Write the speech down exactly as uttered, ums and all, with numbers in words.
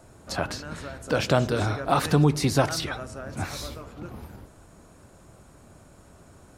hat. Da stand äh, Автоматизация.